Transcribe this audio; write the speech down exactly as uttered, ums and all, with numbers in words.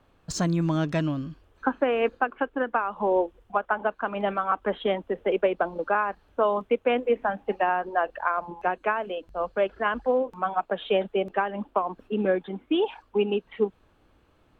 Saan yung mga ganun? Kasi pag sa trabaho, matanggap kami ng mga pasyente sa iba-ibang lugar. So, depende saan sila nag-gagaling. Um, so, for example, mga pasyente galing from emergency, we need to